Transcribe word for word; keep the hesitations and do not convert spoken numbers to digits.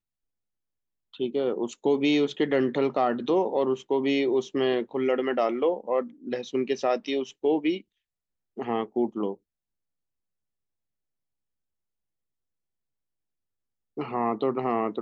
ठीक है, उसको भी उसके डंठल काट दो और उसको भी उसमें कुल्हड़ में डाल लो, और लहसुन के साथ ही उसको भी, हाँ, कूट लो। हाँ तो हाँ तो